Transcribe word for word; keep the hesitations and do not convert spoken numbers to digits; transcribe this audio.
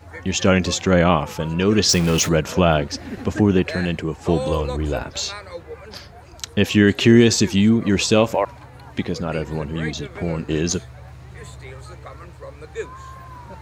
You're starting to stray off and noticing those red flags before they turn into a full-blown relapse. If you're curious if you yourself are, because not everyone who uses porn is,